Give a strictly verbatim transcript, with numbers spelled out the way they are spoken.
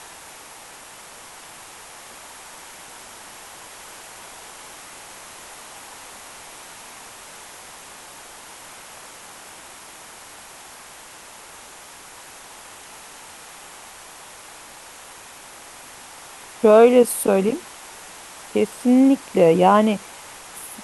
Şöyle söyleyeyim. Kesinlikle yani